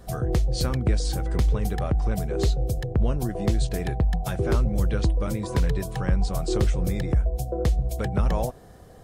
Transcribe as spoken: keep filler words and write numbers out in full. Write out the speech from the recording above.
Some guests have complained about cleanliness. One review stated, "I found more dust bunnies than I did friends on social media." But not all.